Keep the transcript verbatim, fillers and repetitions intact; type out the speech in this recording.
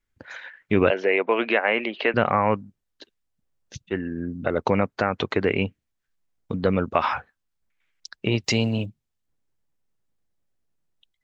يبقى زي برج عالي كده، اقعد في البلكونة بتاعته كده، ايه، قدام البحر. ايه تاني؟